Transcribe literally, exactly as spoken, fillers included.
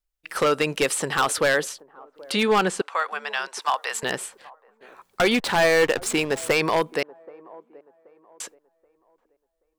clothing, gifts, and housewares? Do you want to support women-owned small business? Are you tired of seeing the same old thing